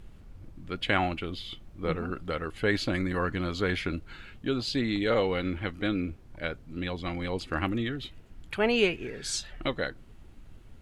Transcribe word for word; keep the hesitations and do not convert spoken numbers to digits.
the challenges that mm-hmm. are that are facing the organization. You're the C E O and have been at Meals on Wheels for how many years? twenty-eight years. Okay.